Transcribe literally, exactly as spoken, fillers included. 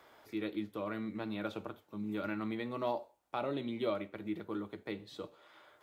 il Toro in maniera soprattutto migliore. Non mi vengono parole migliori per dire quello che penso.